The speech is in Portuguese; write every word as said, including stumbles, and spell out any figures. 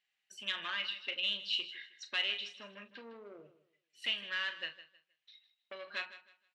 assim, a mais, diferente. As paredes estão muito sem nada. Vou colocar